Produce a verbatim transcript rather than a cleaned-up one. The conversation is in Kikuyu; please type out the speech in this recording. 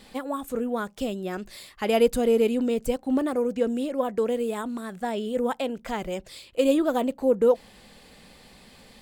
wa bũrũri wa Kenya harĩa rĩtwa rĩrĩ riumĩte kumana na rũthiomi rwa ndũrĩrĩ ya Maathai rwa Enkare ĩrĩa yugaga nĩ kũndũ